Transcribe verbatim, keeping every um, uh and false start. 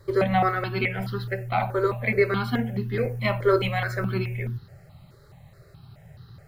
tornavano a vedere il nostro spettacolo, ridevano sempre di più e applaudivano sempre di più.